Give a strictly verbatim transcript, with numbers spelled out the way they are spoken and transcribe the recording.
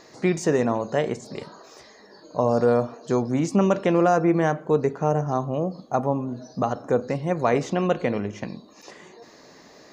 Speed से देना होता है इसलिए। और जो बीस नंबर कैनुला अभी मैं आपको दिखा रहा हूँ, अब हम बात करते हैं बाईस नंबर कैनुलेशन।